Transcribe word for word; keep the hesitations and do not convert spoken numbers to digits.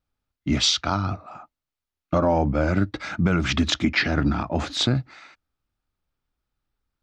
je skála. Robert byl vždycky černá ovce